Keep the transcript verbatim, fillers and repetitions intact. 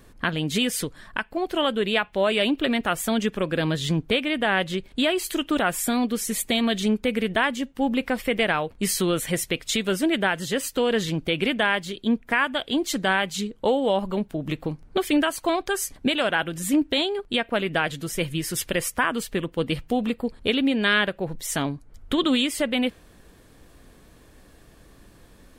Além disso, a Controladoria apoia a implementação de programas de integridade e a estruturação do Sistema de Integridade Pública Federal e suas respectivas unidades gestoras de integridade em cada entidade ou órgão público. No fim das contas, melhorar o desempenho e a qualidade dos serviços prestados pelo poder público, eliminar a corrupção. Tudo isso é benefício